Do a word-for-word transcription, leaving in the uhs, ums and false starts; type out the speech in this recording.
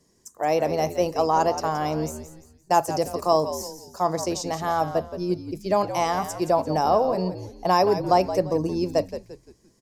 right? I mean, I think a lot of times that's a difficult conversation to have, but you, if you don't ask, you don't know. And, and I would like to believe that